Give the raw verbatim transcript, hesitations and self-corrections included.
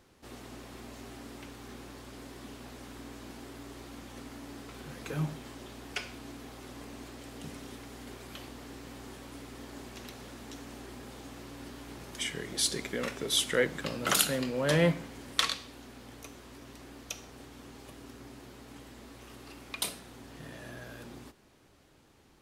There we go. Make sure you stick it in with this stripe going the same way.